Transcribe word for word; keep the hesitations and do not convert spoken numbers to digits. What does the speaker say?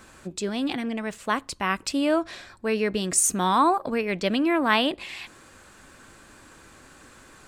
doing, and I'm going to reflect back to you where you're being small, where you're dimming your light.